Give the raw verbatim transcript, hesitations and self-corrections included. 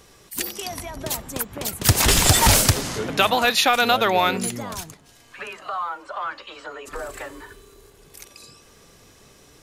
Here's your birthday present. A double headshot, another one. These bonds aren't easily broken.